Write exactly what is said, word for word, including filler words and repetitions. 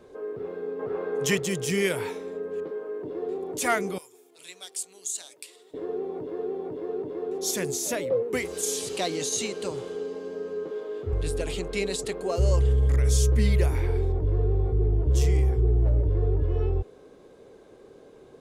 G G G Tango Remax Musak Sensei Beats Callecito. Desde Argentina hasta Ecuador. Respira.